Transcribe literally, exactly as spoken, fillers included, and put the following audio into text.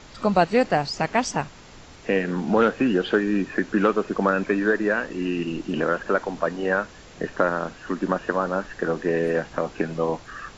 compatriotas a casa. Eh, bueno, sí, yo soy, soy piloto, soy comandante de Iberia y, y la verdad es que la compañía estas últimas semanas creo que ha estado haciendo